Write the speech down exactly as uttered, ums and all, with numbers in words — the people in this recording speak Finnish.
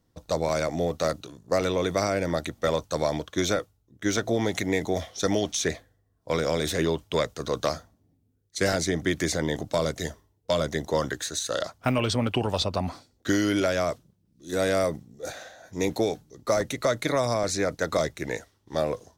pelottavaa ja muuta. Et välillä oli vähän enemmänkin pelottavaa, mutta kyllä se, kyllä se kumminkin niinku, se mutsi oli, oli se juttu, että tota, sehän siinä piti sen niinku paletin, paletin kondiksessa. Ja hän oli semmoinen turvasatama. Kyllä ja, ja, ja niinku kaikki, kaikki raha-asiat ja kaikki, niin mä